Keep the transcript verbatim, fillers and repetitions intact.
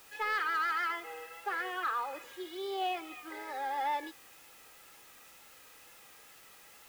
三宝千子。